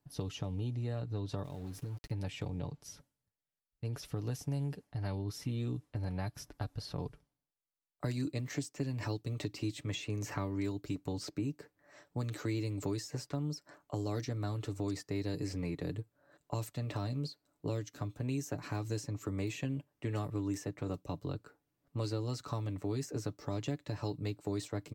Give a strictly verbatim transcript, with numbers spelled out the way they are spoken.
social media. Those are always linked in the show notes. Thanks for listening, and I will see you in the next episode. Are you interested in helping to teach machines how real people speak? When creating voice systems, a large amount of voice data is needed. Oftentimes, large companies that have this information do not release it to the public. Mozilla's Common Voice is a project to help make voice recognition